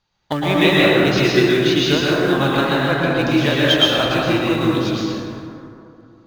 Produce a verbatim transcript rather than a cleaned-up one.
En lui-même, les ces deux petits hommes n'auraient pas d'impact négligeable sur la pratique économiste.